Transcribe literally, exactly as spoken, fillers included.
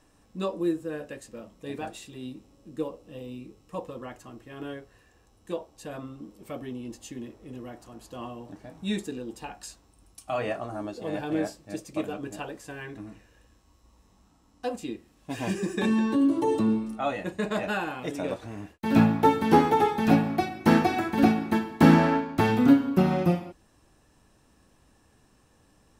Not with uh, Dexibel. They've okay. actually got a proper ragtime piano, got um, Fabrini in to tune it in a ragtime style, okay. used a little tax. Oh yeah, on the hammers. On yeah, the hammers, yeah, just yeah, to give that metallic yeah. sound. Mm-hmm. Over to you. Oh yeah, yeah. It's over.